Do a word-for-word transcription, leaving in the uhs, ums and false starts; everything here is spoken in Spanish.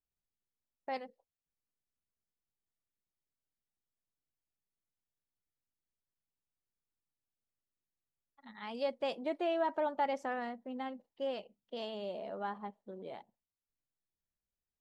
Pero, ah, yo te, yo te iba a preguntar eso al final, ¿qué, qué vas a estudiar?